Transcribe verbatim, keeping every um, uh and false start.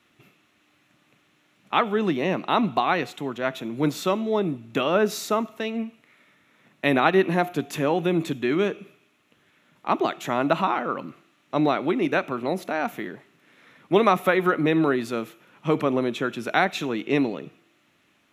I really am. I'm biased towards action. When someone does something and I didn't have to tell them to do it, I'm like trying to hire them. I'm like, we need that person on staff here. One of my favorite memories of Hope Unlimited Church is actually Emily.